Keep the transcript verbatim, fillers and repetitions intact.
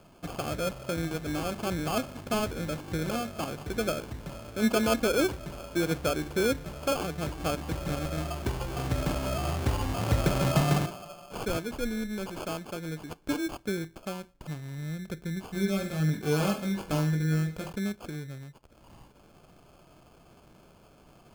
Schade, für diese Marathon Mastercard in das Thema falsche Gewalt. Unser Motto ist Spiritualität für Alltagstagesgestaltung. Servus ihr Lieben, das ist Samstag und das ist Spirit Podcast. Da bin ich wieder in einem Ohr und ich danke dir, dass du mir zuhörst.